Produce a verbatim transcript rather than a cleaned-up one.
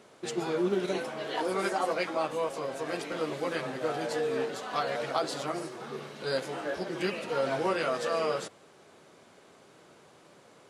Vi skulle udnytte det. Jeg ved, at vi arbejder rigtig meget på at få vandspillerne hurtigere, end vi gør det til i generelt sæsonen. Få gruppen dybt, noget hurtigere, og så